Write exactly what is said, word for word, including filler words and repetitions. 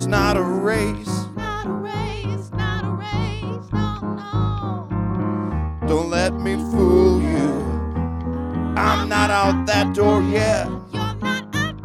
It's not a race. Not a race, not a race, no, no. Don't let me fool you. I'm not out that door yet.